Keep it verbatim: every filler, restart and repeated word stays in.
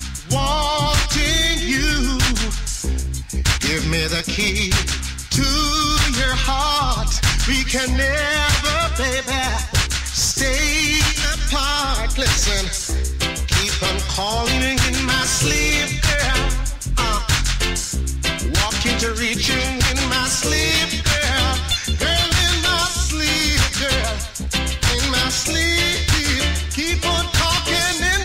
wanting you. Give me the key to your heart. We can never, baby, stay apart. Listen, keep on calling in my sleep, girl. Uh, walking to reach you in my sleep, girl. Girl, in my sleep, girl. In my sleep, keep on talking in